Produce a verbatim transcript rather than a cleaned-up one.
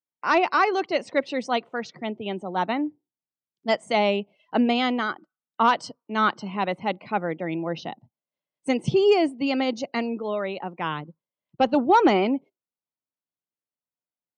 I, I looked at scriptures like First Corinthians eleven that say a man not ought not to have his head covered during worship, since he is the image and glory of God. But the woman